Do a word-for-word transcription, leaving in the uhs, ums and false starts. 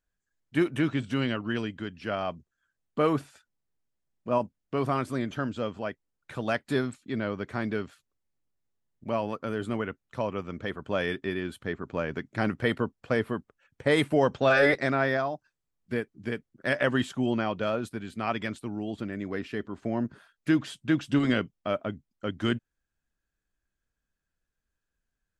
Duke, Duke is doing a really good job, both, well, both honestly in terms of like collective, you know, the kind of, well, there's no way to call it other than pay for play. It, it is pay for play, the kind of pay for play for pay for play N I L that that every school now does, that is not against the rules in any way, shape, or form. Duke's Duke's doing a a, a good